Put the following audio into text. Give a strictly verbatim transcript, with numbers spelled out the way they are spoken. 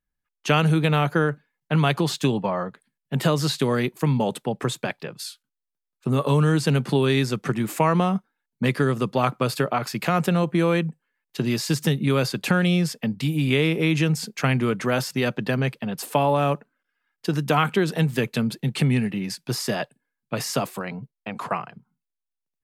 John Hoogenakker and Michael Stuhlbarg, and tells the story from multiple perspectives. From the owners and employees of Purdue Pharma, maker of the blockbuster OxyContin opioid, to the assistant U S attorneys and D E A agents trying to address the epidemic and its fallout, to the doctors and victims in communities beset by suffering and crime.